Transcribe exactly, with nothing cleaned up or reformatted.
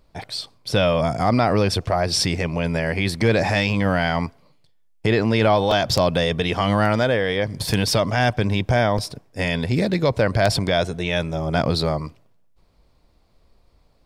So I'm not really surprised to see him win there. He's good at hanging around. He didn't lead all the laps all day, but he hung around in that area. As soon as something happened, he pounced. And he had to go up there and pass some guys at the end, though, and that was um